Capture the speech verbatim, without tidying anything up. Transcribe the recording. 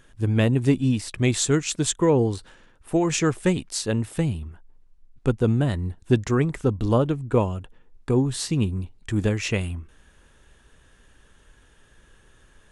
The men of the East may search the scrolls for sure fates and fame, but the men that drink the blood of God go singing to their shame.